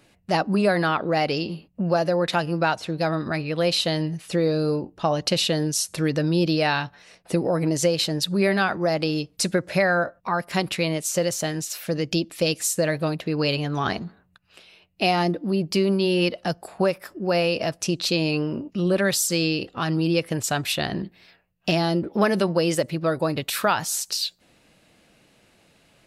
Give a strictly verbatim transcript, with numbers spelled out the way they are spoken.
that we are not ready, whether we're talking about through government regulation, through politicians, through the media, through organizations, we are not ready to prepare our country and its citizens for the deep fakes that are going to be waiting in line. And we do need a quick way of teaching literacy on media consumption. And one of the ways that people are going to trust